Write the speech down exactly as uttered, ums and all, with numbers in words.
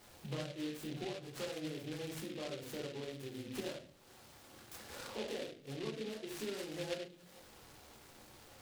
But it's important to tell you as many seat by the set of blades as you can. Okay, and looking at the steering head,